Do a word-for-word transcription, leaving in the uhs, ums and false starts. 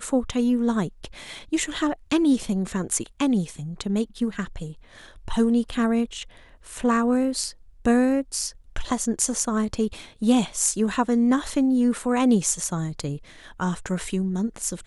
forte you like. You shall have anything fancy, anything to make you happy. Pony carriage, flowers, birds, pleasant society. Yes, you have enough in you for any society. After a few months of